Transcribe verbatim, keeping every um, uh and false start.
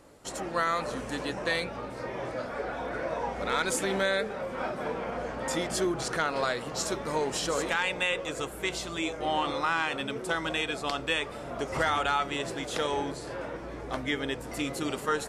Two rounds, you did your thing. But honestly, man, T two just kind of like, he just took the whole show. Skynet is officially online and them Terminators on deck. The crowd obviously chose. I'm giving it to T two. The first